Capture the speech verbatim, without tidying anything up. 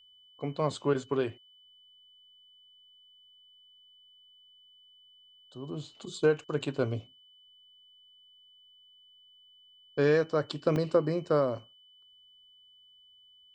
Como estão as coisas por aí? Tudo, tudo certo por aqui também. É, tá aqui também tá bem, tá,